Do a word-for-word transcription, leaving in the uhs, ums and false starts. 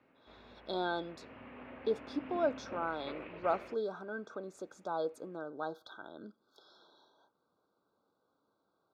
And if people are trying roughly one hundred twenty-six diets in their lifetime,